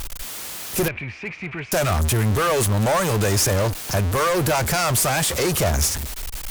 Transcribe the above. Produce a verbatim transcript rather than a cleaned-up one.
Get up to sixty percent off during Burrow's Memorial Day sale at burrow dot com slash A cast.